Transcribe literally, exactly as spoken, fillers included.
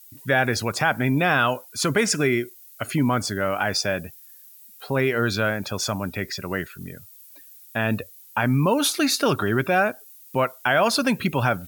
that is what's happening now. So basically, a few months ago, I said, play Urza until someone takes it away from you. And I mostly still agree with that, but I also think people have